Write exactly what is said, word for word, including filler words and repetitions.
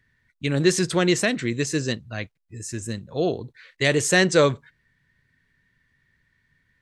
You know, and this is twentieth century. This isn't like, this isn't old. They had a sense of